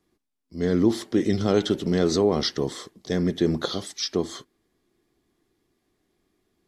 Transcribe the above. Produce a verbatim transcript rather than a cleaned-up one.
Mehr Luft beinhaltet mehr Sauerstoff, der mit dem Kraftstoff